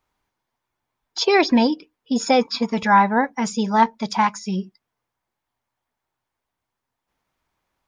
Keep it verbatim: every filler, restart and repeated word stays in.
"Cheers, mate," he said to the driver as he left the taxi.